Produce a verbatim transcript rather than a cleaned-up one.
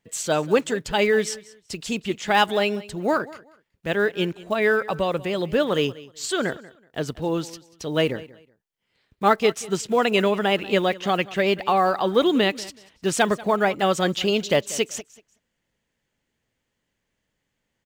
It's uh, winter tires to keep you traveling to work. Better inquire about availability sooner as opposed to later. Markets this morning in overnight electronic trade are a little mixed. December corn right now is unchanged at six